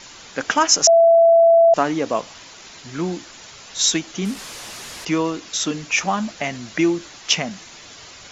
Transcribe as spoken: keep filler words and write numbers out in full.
The class study about Lu Suitin, Teo Soon Chuan, and Bill Chen.